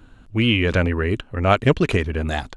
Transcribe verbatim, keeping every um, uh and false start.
We, at any rate, are not implicated in that.